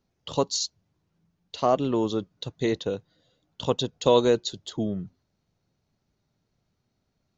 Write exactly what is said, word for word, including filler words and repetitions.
Trotz tadelloser Tapete trottet Torge zu Toom.